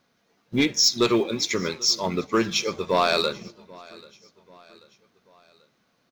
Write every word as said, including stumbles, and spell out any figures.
Mutes little instruments on the bridge of the violin.